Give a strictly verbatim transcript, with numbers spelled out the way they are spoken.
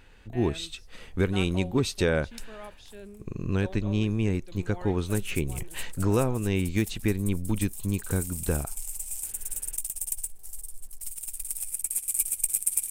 гость. Вернее, не гость, а... Но это не имеет никакого значения. Главное, ее теперь не будет никогда.